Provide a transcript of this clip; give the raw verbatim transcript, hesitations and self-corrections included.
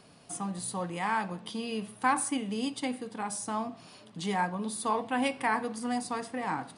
de solo e água que facilite a infiltração de água no solo para a recarga dos lençóis freáticos.